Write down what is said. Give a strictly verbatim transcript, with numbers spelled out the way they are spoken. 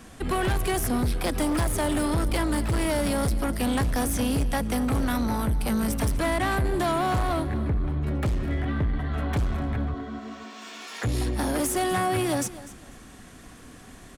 Por los que son, que tenga salud, que me cuide Dios, porque en la casita tengo un amor que me está esperando. A veces la vida es